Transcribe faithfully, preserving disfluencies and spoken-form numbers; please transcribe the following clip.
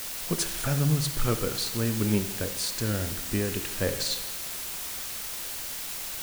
What fathomless purpose lay beneath that stern, bearded face?